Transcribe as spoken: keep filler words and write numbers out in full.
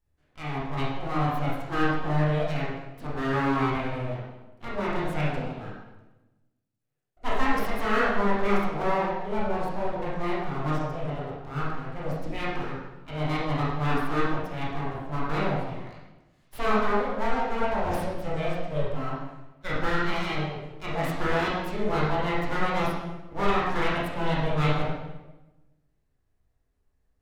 And like, well, it's a twelve thirty and tomorrow I gotta do it. I'm not gonna say anything about it. But that was such a hard one across the world. You never was told to make grandpa wasn't even a doctor. It was Tampa. And it ended up last month with Tampa before I was here. So I would really like to listen to these people and, and, and respond to them when they're telling us what our climate's going to be like